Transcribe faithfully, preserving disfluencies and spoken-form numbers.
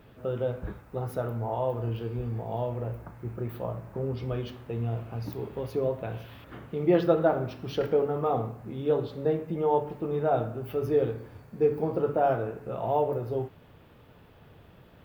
para lançar uma obra, gerir uma obra e por aí fora, com os meios que tenha ao seu alcance. Em vez de andarmos com o chapéu na mão e eles nem tinham a oportunidade de fazer, de contratar obras ou